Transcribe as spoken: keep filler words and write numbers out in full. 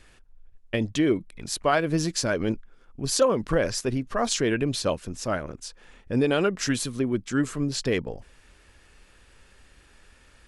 And Duke, in spite of his excitement, was so impressed that he prostrated himself in silence, and then unobtrusively withdrew from the stable.